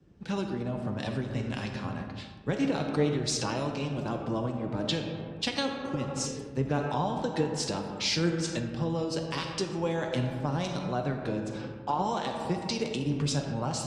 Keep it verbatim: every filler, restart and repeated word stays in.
Pellegrino from Everything Iconic. Ready to upgrade your style game without blowing your budget? Check out Quince. They've got all the good stuff, shirts and polos, activewear, and fine leather goods, all at fifty to eighty percent less